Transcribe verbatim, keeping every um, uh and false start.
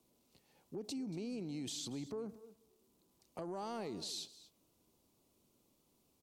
What do you mean, you sleeper? Arise.